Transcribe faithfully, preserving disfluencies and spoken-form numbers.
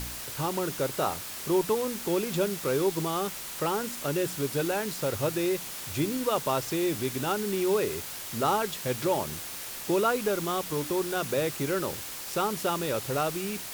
અથામણ કરતા proton collision પ્રયોગમાં France અને સ્વિટ્ઝરલેન્ડ સરહદે જીનીવા પાસે વિજ્ઞાનીઓએ લાર્જ હેડ્રોન કોલાઇડરમાં પ્રોટોનના બે કિરણો સામસામે અથડાવી